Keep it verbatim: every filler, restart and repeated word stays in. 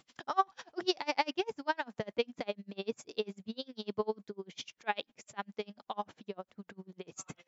Oh, okay. I, I guess one of the things I miss is being able to strike something off your to do list.